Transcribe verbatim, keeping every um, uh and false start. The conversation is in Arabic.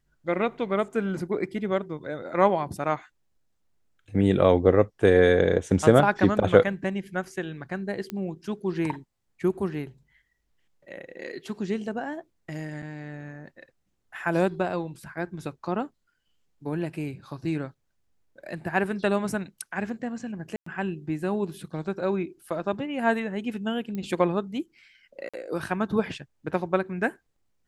جربته، جربت السجق الكيري برضو، روعة بصراحة. جميل. اه وجربت آه، سمسمة انصحك في كمان بتاع شا... بمكان تاني في نفس المكان ده اسمه تشوكو جيل. تشوكو جيل. آه، تشوكو جيل ده بقى آه، حلويات بقى وحاجات مسكرة. بقول لك ايه، خطيرة. انت عارف، انت لو مثلا عارف انت مثلا لما تلاقي محل بيزود الشوكولاتات قوي، فطبيعي هادي- هيجي في دماغك ان الشوكولاتات دي آه، خامات وحشة، بتاخد بالك من ده.